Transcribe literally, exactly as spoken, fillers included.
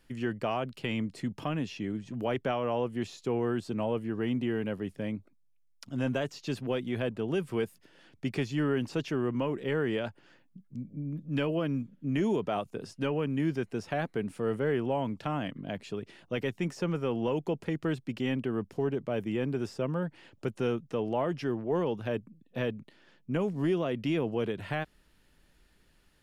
If your God came to punish you, wipe out all of your stores and all of your reindeer and everything, and then that's just what you had to live with because you were in such a remote area. No one knew about this. No one knew that this happened for a very long time, actually. Like, I think some of the local papers began to report it by the end of the summer, but the, the larger world had had no real idea what had happened.